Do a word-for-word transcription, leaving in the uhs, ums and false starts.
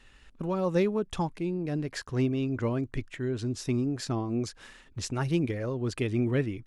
But while they were talking and exclaiming, drawing pictures and singing songs, Miss Nightingale was getting ready.